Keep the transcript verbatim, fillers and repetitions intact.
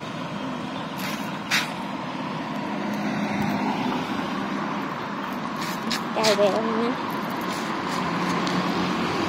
Cài bèo nha.